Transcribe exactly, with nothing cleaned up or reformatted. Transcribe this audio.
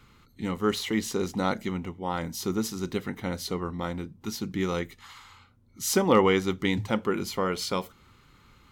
You know, verse three says not given to wine. So this is a different kind of sober-minded. This would be like similar ways of being temperate as far as self.